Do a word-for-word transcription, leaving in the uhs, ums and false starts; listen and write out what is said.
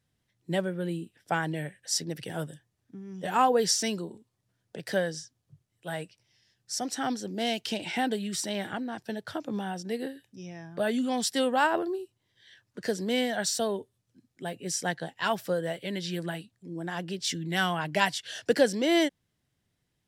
never really find their significant other. Mm. They're always single because, like, sometimes a man can't handle you saying, I'm not finna compromise, nigga. Yeah. But are you gonna still ride with me? Because men are so, like, it's like an alpha, that energy of, like, when I get you, now I got you. Because men,